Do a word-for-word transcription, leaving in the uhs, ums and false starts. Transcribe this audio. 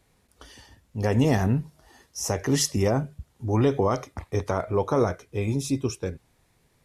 Gainean, sakristia, bulegoak eta lokalak egin zituzten.